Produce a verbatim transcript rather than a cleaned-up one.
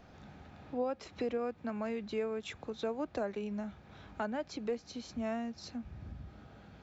вот вперед на мою девочку зовут алина она тебя стесняется